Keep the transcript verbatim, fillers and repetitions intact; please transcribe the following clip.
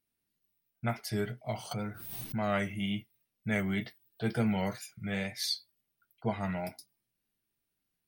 Natur ochr mae hi newid dy gymorth nes gwahanol.